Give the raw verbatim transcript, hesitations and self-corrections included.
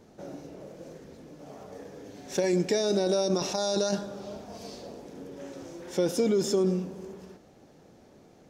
فإن كان لا محالة فثلث